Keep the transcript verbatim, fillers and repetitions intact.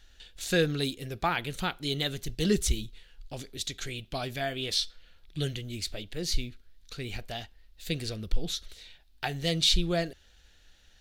firmly in the bag. In fact, the inevitability of it was decreed by various London newspapers who clearly had their fingers on the pulse. And then she went,